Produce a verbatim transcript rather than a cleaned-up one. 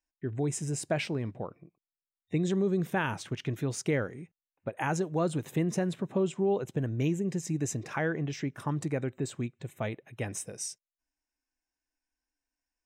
Your voice is especially important. Things are moving fast, which can feel scary. But as it was with FinCEN's proposed rule, it's been amazing to see this entire industry come together this week to fight against this.